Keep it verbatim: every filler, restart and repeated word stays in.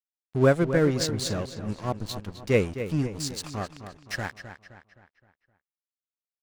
Whoever buries himself in the opposite of day feels his heart contract.